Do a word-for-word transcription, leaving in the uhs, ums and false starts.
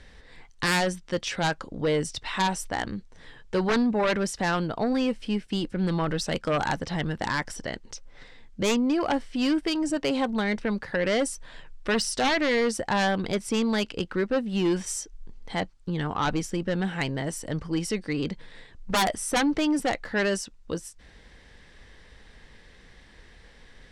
as the truck whizzed past them. The wooden board was found only a few feet from the motorcycle at the time of the accident. They knew a few things that they had learned from Curtis. For starters, um, it seemed like a group of youths had, you know, obviously been behind this, and police agreed. But some things that Curtis was